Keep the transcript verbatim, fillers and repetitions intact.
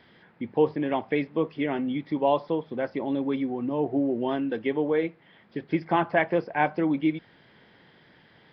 Be posting it on Facebook, here on YouTube also, so that's the only way you will know who won the giveaway. Just please contact us after we give you